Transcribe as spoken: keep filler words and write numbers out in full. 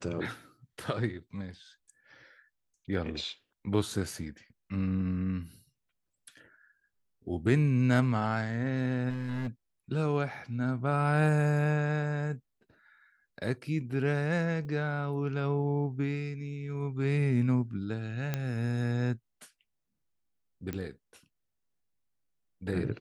يلا. طيب ماشي، يلا. ماشي. بص يا سيدي. مم. وبيننا ميعاد لو احنا بعاد، اكيد راجع، ولو بيني وبينه بلاد. بلاد دال.